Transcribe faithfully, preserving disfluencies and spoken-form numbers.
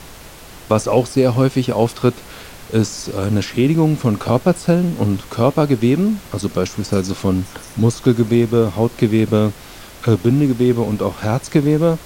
Was auch sehr häufig auftritt, ist eine Schädigung von Körperzellen und Körpergeweben, also beispielsweise von Muskelgewebe, Hautgewebe, äh, Bindegewebe und auch Herzgewebe.